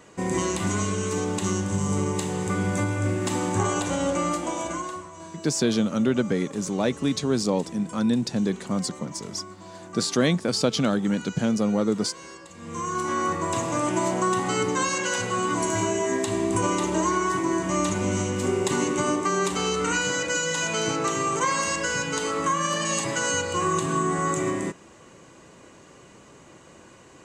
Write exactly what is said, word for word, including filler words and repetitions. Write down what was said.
Decision under debate is likely to result in unintended consequences. The strength of such an argument depends on whether the st-